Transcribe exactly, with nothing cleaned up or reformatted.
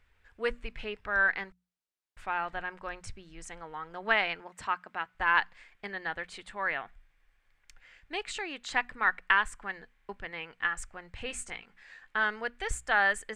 with the paper and file that I'm going to be using along the way, and we'll talk about that in another tutorial. Make sure you check mark Ask When Opening, Ask When Pasting. Um, what this does is